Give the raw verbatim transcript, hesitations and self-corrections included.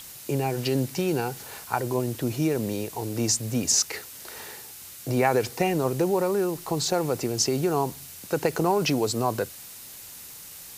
in Argentina are going to hear me on this disc. The other tenor, they were a little conservative and say, you know, the technology was not that